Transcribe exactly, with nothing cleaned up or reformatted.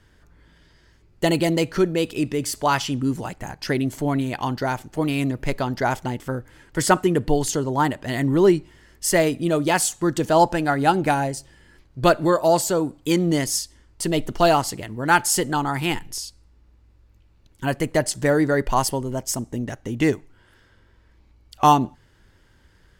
then again, they could make a big splashy move like that, trading Fournier on draft, Fournier and their pick on draft night for, for something to bolster the lineup and, and really say, you know, yes, we're developing our young guys, but we're also in this to make the playoffs again. We're not sitting on our hands. And I think that's very, very possible that that's something that they do. Um,